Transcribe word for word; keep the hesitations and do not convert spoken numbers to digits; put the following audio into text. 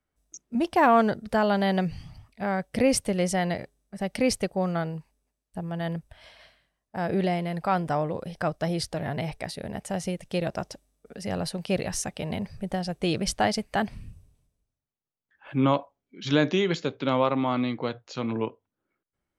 Mikä on tällainen ö, kristillisen tai kristikunnan tämmöinen ö, yleinen kanta ollut kautta historian ehkäisyyn? Että sä siitä kirjoitat siellä sun kirjassakin, niin miten sä tiivistäisit tämän? No silleen tiivistettynä varmaan, niin kuin, että se on ollut